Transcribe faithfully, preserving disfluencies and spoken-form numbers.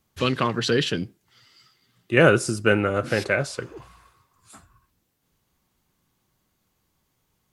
Fun conversation. Yeah, this has been uh, fantastic.